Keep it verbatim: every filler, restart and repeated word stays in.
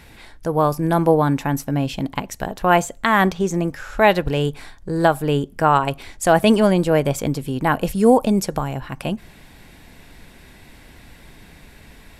the world's number one transformation expert twice, and he's an incredibly lovely guy. So I think you'll enjoy this interview. Now, if you're into biohacking,